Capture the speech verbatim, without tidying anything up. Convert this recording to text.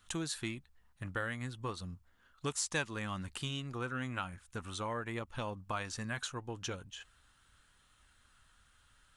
to his feet, and baring his bosom, looked steadily on the keen, glittering knife that was already upheld by his inexorable judge.